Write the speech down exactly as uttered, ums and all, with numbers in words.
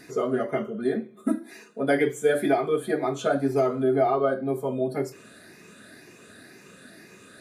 Das haben wir auch kein Problem. Und da gibt es sehr viele andere Firmen anscheinend, die sagen, ne, wir arbeiten nur von montags